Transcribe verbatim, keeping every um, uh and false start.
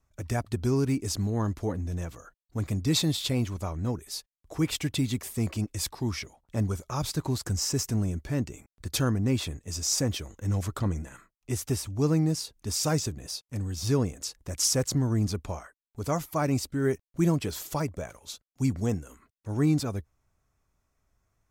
Adaptability is more important than ever. When conditions change without notice, quick strategic thinking is crucial. And with obstacles consistently impending, determination is essential in overcoming them. It's this willingness, decisiveness, and resilience that sets Marines apart. With our fighting spirit, we don't just fight battles, we win them. Marines are the